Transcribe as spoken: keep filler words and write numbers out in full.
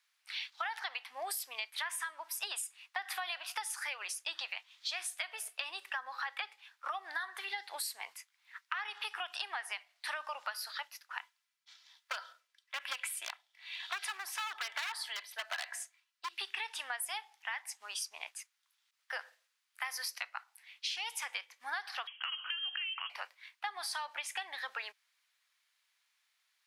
ყურადღებით მოусმინეთ, რა ამბობს ის და თვალებით და სხეულის იგივე ჟესტების ენით გამოხატეთ, რომ ნამდვილად უსმენთ. არ იფიქროთ იმაზე, თუ როგორ უპასუხებთ თქვენ. ბ. რეფლექსია. როცა მოსაუბრე დაასრულებს ლაპარაკს, იფიქრეთ იმაზე, რაც მოისმინეთ. გ. დაზუსტება. შეეცადეთ მონათხრობს და მოსაუბრისგან მიღებული